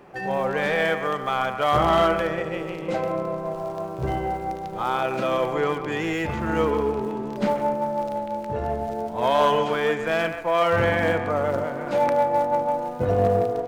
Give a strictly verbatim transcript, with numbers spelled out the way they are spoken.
Forever, my darling, my love will be true. Always and forever.